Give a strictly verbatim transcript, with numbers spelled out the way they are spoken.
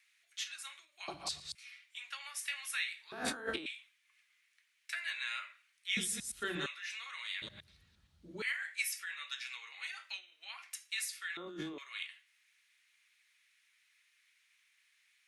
utilizando o what. Então nós temos aí, letter A. Tananã is Fernando de Noronha. Where is Fernando de Noronha ou what is Fernando de Noronha?